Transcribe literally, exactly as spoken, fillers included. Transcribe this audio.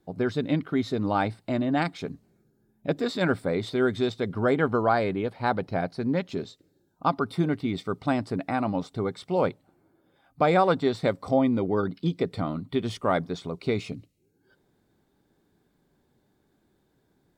there's an increase in life and in action. At this interface, there exists a greater variety of habitats and niches, opportunities for plants and animals to exploit. Biologists have coined the word ecotone to describe this location.